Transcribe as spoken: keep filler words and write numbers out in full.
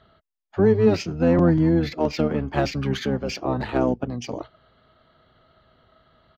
Previous, they were used also in passenger service on Hel Peninsula.